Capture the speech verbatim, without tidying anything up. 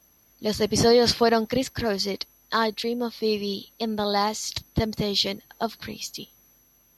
Los episodios fueron "Criss Crossed", "I Dream of Phoebe" y "The Last Temptation of Christy".